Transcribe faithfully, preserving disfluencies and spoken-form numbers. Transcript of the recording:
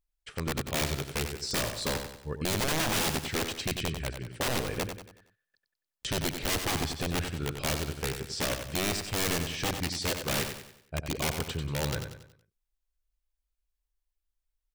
from the deposit of faith itself. So, or even though the church teaching has been formulated, to be carefully distinguished from the deposit of faith itself. These canons should be set right at the opportune moment.